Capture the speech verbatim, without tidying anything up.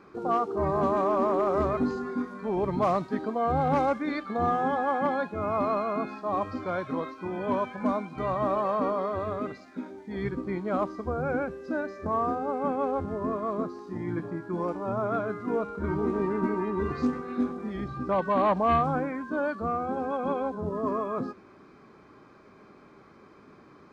Vakars, kur man tik labi klājās, apskaidrots top mans gars. Pirtiņās veces stāvos, silti to redzot kļūst, istabā maize gavos.